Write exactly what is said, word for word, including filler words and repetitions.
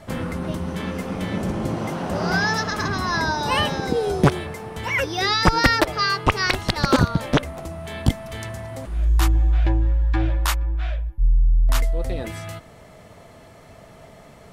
Both hands.